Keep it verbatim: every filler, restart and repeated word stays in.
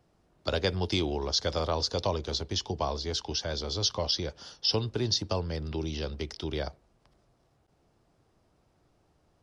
Per aquest motiu, les catedrals catòliques episcopals i escoceses a Escòcia són principalment d'origen victorià.